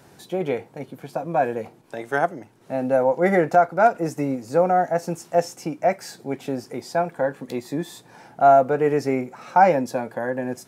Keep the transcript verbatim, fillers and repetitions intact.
So J J, thank you for stopping by today. Thank you for having me. And uh, what we're here to talk about is the Zonar Essence S T X, which is a sound card from ASUS, uh, but it is a high-end sound card, and it's